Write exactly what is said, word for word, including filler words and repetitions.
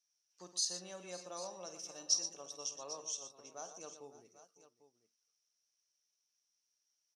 Potser n'hi hauria prou amb la diferència entre els dos valors, el privat i el públic.